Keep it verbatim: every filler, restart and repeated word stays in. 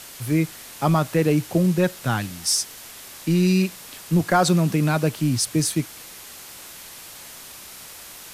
ver a matéria aí com detalhes. E, no caso, não tem nada aqui especificado